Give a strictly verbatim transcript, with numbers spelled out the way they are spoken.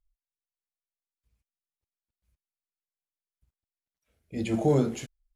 Et du coup, tu